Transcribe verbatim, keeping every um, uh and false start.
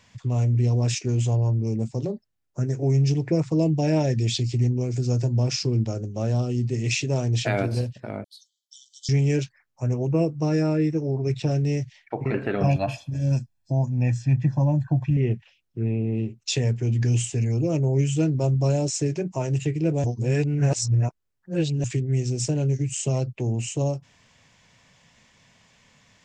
Oppenheimer yavaşlıyor zaman böyle falan. Hani oyunculuklar falan bayağı iyiydi. İşte Cillian Murphy zaten başrolde, hani bayağı iyiydi. Eşi de aynı Evet, şekilde. evet. Junior, hani o da bayağı iyiydi. Oradaki hani Çok e, kaliteli oyuncular. kardeşine o nefreti falan çok iyi e, şey yapıyordu, gösteriyordu. Hani o yüzden ben bayağı sevdim. Aynı şekilde ben en filmi izlesen hani üç saat de olsa